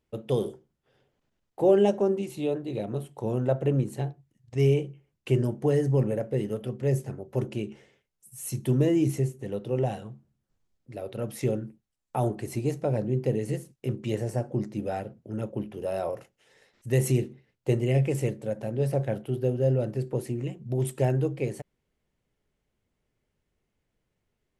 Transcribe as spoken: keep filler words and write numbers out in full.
todo, con la condición, digamos, con la premisa de que no puedes volver a pedir otro préstamo, porque si tú me dices del otro lado, la otra opción, aunque sigues pagando intereses, empiezas a cultivar una cultura de ahorro. Es decir, tendría que ser tratando de sacar tus deudas lo antes posible, buscando que esa